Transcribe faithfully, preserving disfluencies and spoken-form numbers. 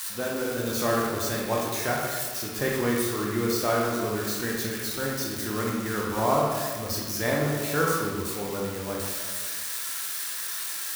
Then in this article we're saying what to check. So takeaways for U S divers, whether experienced or inexperienced, if you're running gear abroad, you must examine it carefully before letting your life